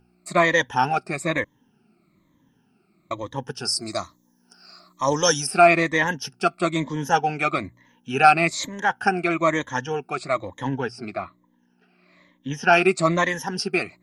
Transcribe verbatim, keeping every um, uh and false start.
이스라엘의 방어태세를 하고 덧붙였습니다. 아울러 이스라엘에 대한 직접적인 군사공격은 이란에 심각한 결과를 가져올 것이라고 경고했습니다. 이스라엘이 전날인 삼십 일